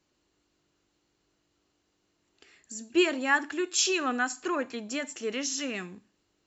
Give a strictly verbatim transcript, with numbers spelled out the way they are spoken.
сбер я отключила настроить ли детский режим